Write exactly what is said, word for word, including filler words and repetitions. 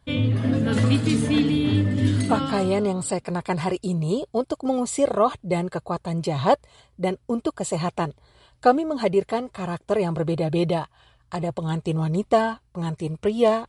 Pakaian yang saya kenakan hari ini untuk mengusir roh dan kekuatan jahat dan untuk kesehatan. Kami menghadirkan karakter yang berbeda-beda. Ada pengantin wanita, pengantin pria,